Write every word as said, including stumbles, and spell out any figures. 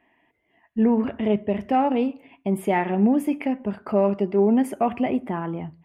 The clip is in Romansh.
Lur repertori ensiara musica per chor da dunnas ord la Italia.